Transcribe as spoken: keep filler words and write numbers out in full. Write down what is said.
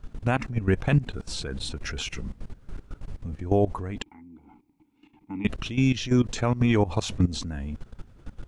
That me repenteth, said Sir Tristram, of your great anger. An it please you, tell me your husband's name.